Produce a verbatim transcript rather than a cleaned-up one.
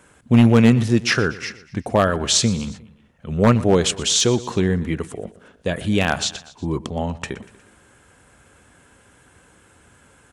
When he went into the church, the choir was singing, and one voice was so clear and beautiful that he asked who it belonged to.